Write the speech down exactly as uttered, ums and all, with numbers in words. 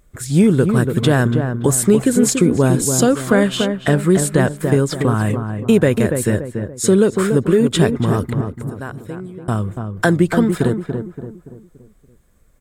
You look you like look the jam, like jam, or sneakers and streetwear so fresh, so fresh every step every feels fly. fly. eBay gets eBay it, it. so look so for the blue check mark, that thing you love, and be confident. And be confident.